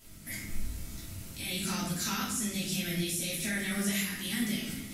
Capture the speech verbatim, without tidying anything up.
And he called the cops, and they came and they saved her, and there was a happy ending.